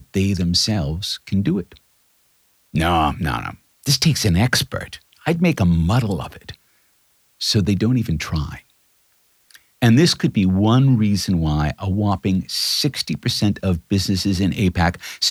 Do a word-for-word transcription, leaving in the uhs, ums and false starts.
they themselves can do it. No, no, no. This takes an expert. I'd make a muddle of it. So they don't even try. And this could be one reason why a whopping sixty percent of businesses in APAC